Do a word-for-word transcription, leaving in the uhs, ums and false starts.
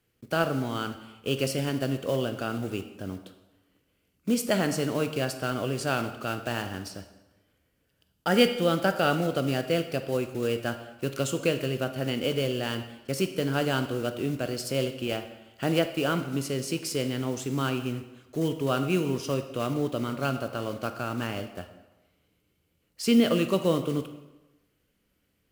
tarmoaan, eikä se häntä nyt ollenkaan huvittanut. Mistä hän sen oikeastaan oli saanutkaan päähänsä? Ajettuaan takaa muutamia telkkäpoikueita, jotka sukeltelivat hänen edellään ja sitten hajaantuivat ympäri selkiä, hän jätti ampumisen sikseen ja nousi maihin, kuultuaan viulun soittoa muutaman rantatalon takaa mäeltä. Sinne oli kokoontunut